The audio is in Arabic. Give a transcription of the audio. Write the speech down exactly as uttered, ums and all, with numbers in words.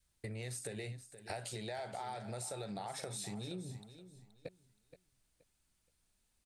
انيستا ليه؟ هات لي لاعب قعد مثلا عشر سنين